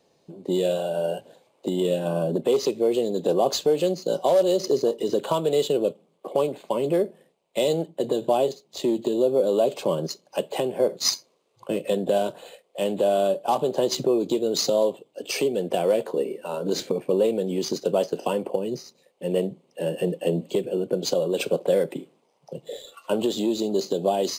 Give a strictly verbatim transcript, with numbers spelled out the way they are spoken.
the uh, the uh, the basic version and the deluxe versions. Uh, all it is is a is a combination of a point finder and a device to deliver electrons at ten hertz. Right? And uh, and uh, oftentimes people will give themselves a treatment directly. Uh, this for for laymen use this device to find points and then uh, and and give themselves electrical therapy. Right? I'm just using this device